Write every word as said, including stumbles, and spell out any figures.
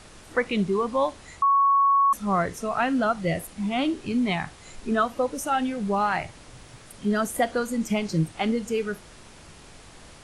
freaking doable. It's hard. So I love this. Hang in there. You know, focus on your why. You know, set those intentions. End of day